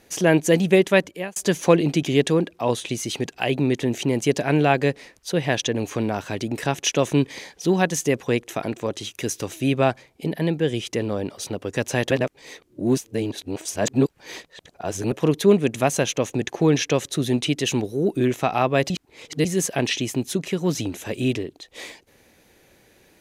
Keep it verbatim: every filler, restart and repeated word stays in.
Island sei die weltweit erste voll integrierte und ausschließlich mit Eigenmitteln finanzierte Anlage zur Herstellung von nachhaltigen Kraftstoffen. So hat es der Projektverantwortliche Christoph Weber in einem Bericht der Neuen Osnabrücker Zeitung. Also in der Produktion wird Wasserstoff mit Kohlenstoff zu synthetischem Rohöl verarbeitet, dieses anschließend zu Kerosin veredelt.